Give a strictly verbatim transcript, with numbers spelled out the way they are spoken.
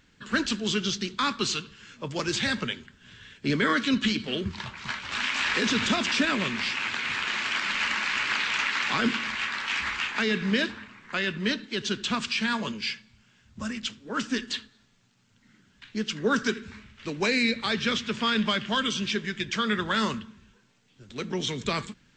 Principles are just the opposite of what is happening. The American people, it's a tough challenge. I'm, I admit, I admit it's a tough challenge, but it's worth it. It's worth it. The way I just defined bipartisanship, you could turn it around. Liberals will stop.